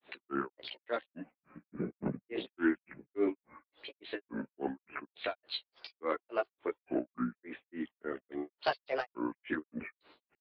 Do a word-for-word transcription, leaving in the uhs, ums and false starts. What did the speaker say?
construction is room pieces such but not put three feet plus